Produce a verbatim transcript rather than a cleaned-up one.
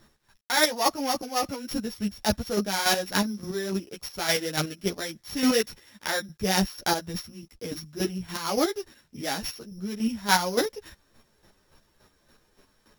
Alright, welcome, welcome, welcome to this week's episode, guys. I'm really excited. I'm going to get right to it. Our guest uh, this week is Goody Howard. Yes, Goody Howard.